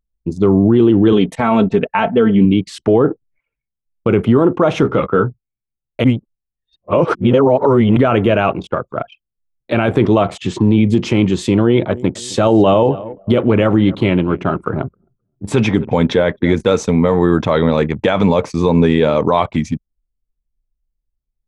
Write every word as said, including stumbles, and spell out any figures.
They're really, really talented at their unique sport. But if you're in a pressure cooker, and you, oh, or you got to get out and start fresh. And I think Lux just needs a change of scenery. I think sell low, get whatever you can in return for him. It's such a good point, Jack, because Dustin, remember we were talking about, like, if Gavin Lux is on the uh, Rockies, he'd